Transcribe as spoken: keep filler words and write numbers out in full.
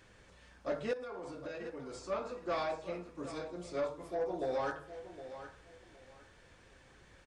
Again, there was a day when the sons of God came to present themselves before the Lord.